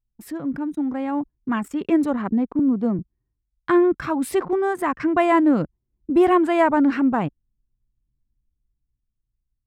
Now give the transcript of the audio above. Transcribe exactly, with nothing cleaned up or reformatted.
सो ओंखाम संग्रायाव मासे एन्जर हाबनायखौ नुदों। आं खावसेखौनो जाखांबायानो, बेराम जायाबानो हामबाय।